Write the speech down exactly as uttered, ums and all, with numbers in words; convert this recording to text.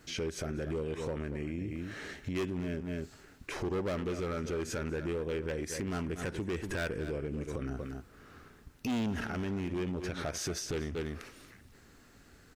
جای صندلی آقای خامنه‌ای، یه دونه تورو هم بذارن جای صندلی آقای رئیسی، مملکت رو بهتر اداره میکنن. این همه نیروی متخصص داریم.